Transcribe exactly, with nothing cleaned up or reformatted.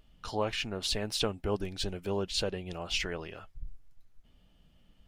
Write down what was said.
Collection of sandstone buildings in a village setting in Australia.